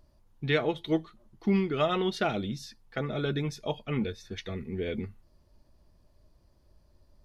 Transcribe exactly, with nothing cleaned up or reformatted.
Der Ausdruck "cum grano salis" kann allerdings auch anders verstanden werden.